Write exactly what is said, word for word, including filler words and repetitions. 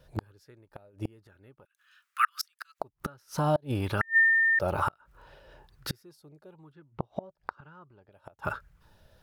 घर से निकाल दिए जाने पर पड़ोसी का कुत्ता सारी रात रोता रहा, जिसे सुनकर मुझे बहुत खराब लग रहा था।